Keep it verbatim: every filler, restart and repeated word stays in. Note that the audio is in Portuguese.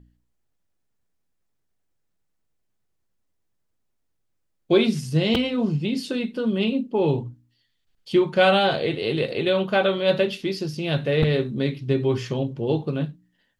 Pois é, eu vi isso aí também, pô. Que o cara, ele, ele, ele é um cara meio até difícil, assim, até meio que debochou um pouco, né?